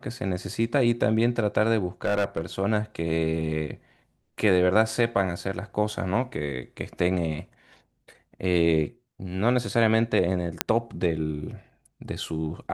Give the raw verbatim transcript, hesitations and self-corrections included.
que se necesita y también tratar de buscar a personas que, que de verdad sepan hacer las cosas, ¿no? Que, que estén eh, eh, no necesariamente en el top del, de sus